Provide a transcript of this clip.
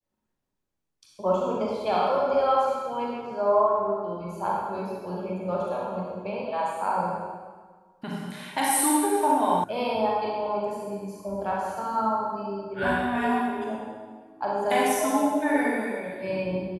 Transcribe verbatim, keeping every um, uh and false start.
Gosto muito de assistir ela. Todo dia eu assisto um episódio ou dois, sabe? Com meu esposo, a gente gosta muito. Bem engraçado. É super famosa. É aquele momento assim de descontração, de, de leveza. Às vezes a É gente super. é,